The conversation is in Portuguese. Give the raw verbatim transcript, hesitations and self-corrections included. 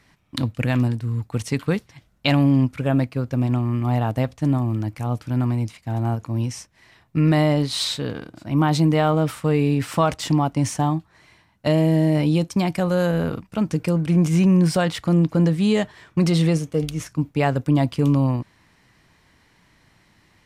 o programa do curto-circuito. Era um programa que eu também não, não era adepta, não, naquela altura não me identificava nada com isso, mas uh, a imagem dela foi forte, chamou a atenção, uh, e eu tinha aquela, pronto, aquele brilhozinho nos olhos quando, quando havia. Muitas vezes até lhe disse com piada, punha aquilo no...